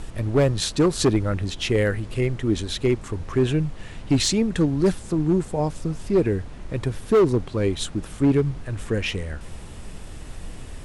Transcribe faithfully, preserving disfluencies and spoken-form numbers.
And when, still sitting on his chair, he came to his escape from prison, he seemed to lift the roof off the theater and to fill the place with freedom and fresh air.